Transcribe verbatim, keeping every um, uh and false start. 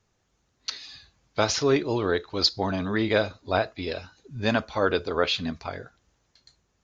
Vasily Ulrich was born in Riga, Latvia, then a part of the Russian Empire.